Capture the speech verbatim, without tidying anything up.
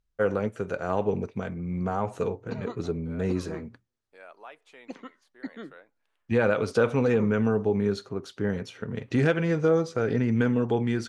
length of the album with my mouth open. It was amazing. Yeah, life-changing experience, right? Yeah, that was definitely a memorable musical experience for me. Do you have any of those? Uh, any memorable musical